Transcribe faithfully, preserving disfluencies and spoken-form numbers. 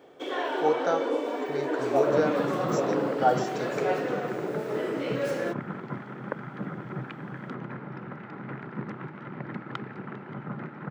Kota make yogurt steamed rice cake.